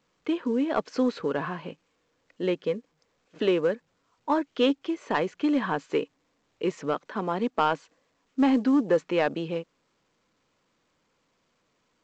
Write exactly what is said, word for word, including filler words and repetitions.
تے ہوئے افسوس ہو رہا ہے، لیکن فلیور اور کیک کے سائز کے لحاظ سے اس وقت ہمارے پاس محدود دستیابی ہے۔